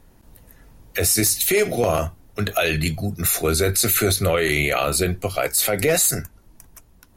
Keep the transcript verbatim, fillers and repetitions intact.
Es ist Februar und all die guten Vorsätze fürs neue Jahr sind bereits vergessen.